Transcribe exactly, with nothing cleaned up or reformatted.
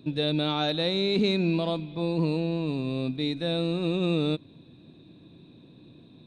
دم عليهم ربهم بذنب